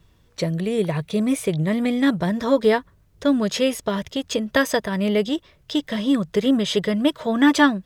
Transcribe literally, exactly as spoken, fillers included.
जंगली इलाके में सिग्नल मिलना बंद हो गया तो मुझे इस बात की चिंता सताने लगी कि कहीं उत्तरी मिशिगन में खो न जाऊँ।